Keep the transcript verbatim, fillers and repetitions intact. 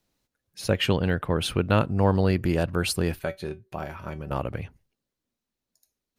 Sexual intercourse would not normally be adversely affected by a hymenotomy.